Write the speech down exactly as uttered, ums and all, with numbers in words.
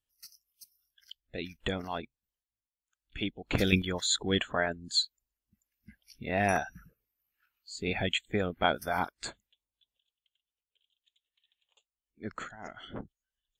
Bet you don't like people killing your squid friends. Yeah. See how you feel about that. Oh crap.